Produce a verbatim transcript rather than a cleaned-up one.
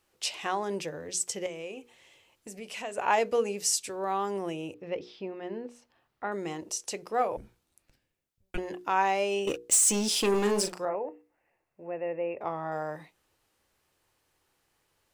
challengers today is because I believe strongly that humans are meant to grow. When I see humans grow, whether they are